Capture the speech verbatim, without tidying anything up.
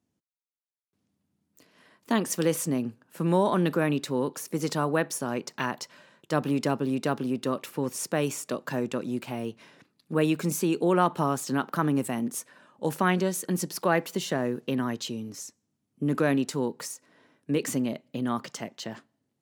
Thanks for listening. For more on Negroni Talks, visit our website at w w w dot fourth space dot co dot u k, where you can see all our past and upcoming events, or find us and subscribe to the show in iTunes. Negroni Talks, mixing it in architecture.